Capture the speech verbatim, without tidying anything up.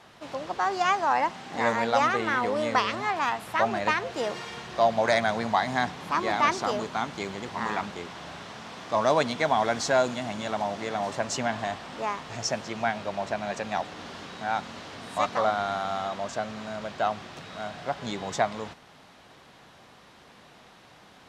Cũng có báo giá rồi đó. À, giá màu nguyên bản đó là sáu mươi tám triệu. Còn màu đen là nguyên bản ha. sáu mươi tám sáu mươi tám triệu và chứ khoảng à. mười lăm triệu. Còn đối với những cái màu lên sơn chẳng hạn như là màu kia là màu xanh xi măng ha. Dạ. Xanh xi măng, còn màu xanh là xanh ngọc. À. Hoặc cộng. là màu xanh bên trong. À, rất nhiều màu xanh luôn.